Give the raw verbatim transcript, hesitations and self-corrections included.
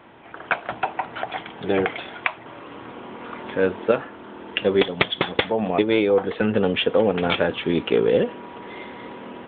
ከዛ ከቤ ደግሞ ቦማ ቤ ይወድ ስንት ነው የሚሸጠው እናታችሁ ይከበ